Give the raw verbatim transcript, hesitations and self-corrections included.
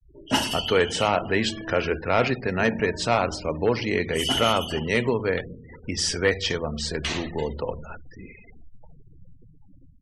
a to je car, da isto kaže, tražite najprije carstva Božijega i pravde njegove i sve će vam se drugo dodati.